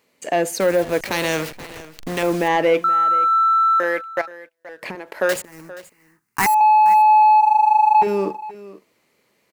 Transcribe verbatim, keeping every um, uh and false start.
as sort of a kind of nomadic kind of person. I who